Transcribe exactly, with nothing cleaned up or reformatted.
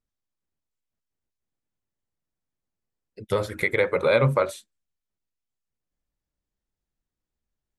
Entonces, ¿qué crees, verdadero o falso?